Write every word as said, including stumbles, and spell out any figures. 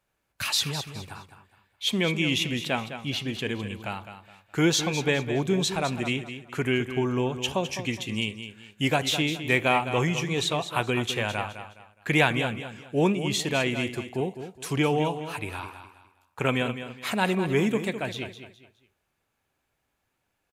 가슴이 아픕니다. 신명기 이십일 장 이십일 절에 보니까 그 성읍의 모든 사람들이 그를 돌로 쳐 죽일지니 이같이 내가 너희 중에서 악을 제하라. 그리하면 온 이스라엘이 듣고 두려워하리라. 그러면 하나님은 왜 이렇게까지